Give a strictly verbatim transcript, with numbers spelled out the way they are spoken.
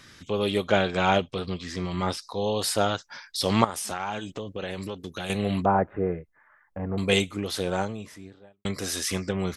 Puedo yo cargar pues muchísimas más cosas, son más altos, por ejemplo, tú caes en un bache en un vehículo sedán y sí realmente se siente muy